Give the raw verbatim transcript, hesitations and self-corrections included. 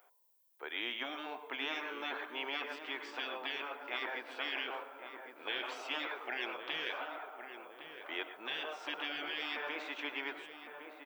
Прием пленных немецких солдат и офицеров на всех фронтах пятнадцатого мая тысяча девятьсот